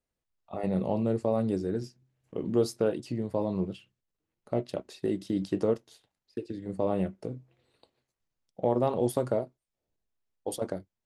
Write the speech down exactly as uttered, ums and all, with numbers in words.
Aynen onları falan gezeriz. Burası da iki gün falan alır. Kaç yaptı? İşte iki, iki, dört, sekiz gün falan yaptı. Oradan Osaka. Osaka.